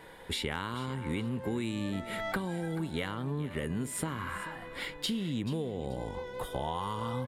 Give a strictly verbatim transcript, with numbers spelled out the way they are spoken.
霞云归，羔羊人散，寂寞狂